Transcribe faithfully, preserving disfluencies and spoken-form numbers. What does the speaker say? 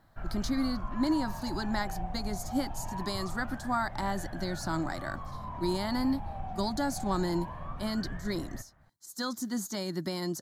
who contributed many of Fleetwood Mac's biggest hits to the band's repertoire as their songwriter. Rhiannon, Gold Dust Woman, and Dreams. Still to this day, the band's